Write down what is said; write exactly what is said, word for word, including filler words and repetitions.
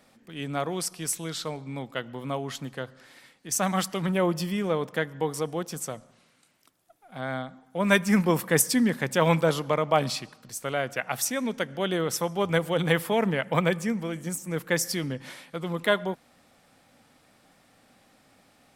и на русский слышал, ну, как бы в наушниках. И самое, что меня удивило, вот как Бог заботится, он один был в костюме, хотя он даже барабанщик, представляете? А все, ну, так более в свободной, вольной форме, он один был единственный в костюме. Я думаю, как бы